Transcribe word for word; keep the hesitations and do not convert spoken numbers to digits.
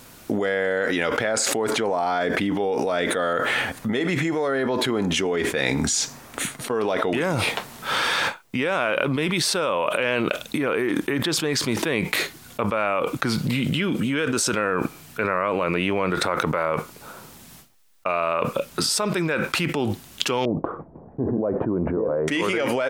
where, you know, past fourth of July, people like are, maybe people are able to enjoy things f- for like a week. Yeah. Yeah, maybe so. And, you know, it, it just makes me think about, because you, you, you had this in our, in our outline that you wanted to talk about uh, something that people don't like to enjoy. Speaking they, of le-